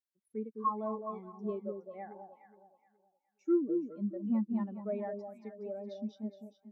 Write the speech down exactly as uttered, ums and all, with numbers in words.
Frida Kahlo and Diego Rivera. Truly, in the pantheon of great artistic relationships,